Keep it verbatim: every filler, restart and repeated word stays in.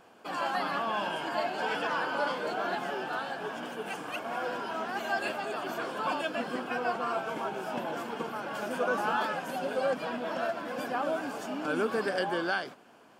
I look at the, at the light.